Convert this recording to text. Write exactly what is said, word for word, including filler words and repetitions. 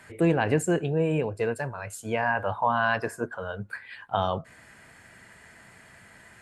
对啦，就是因为我觉得在马来西亚的话，就是可能呃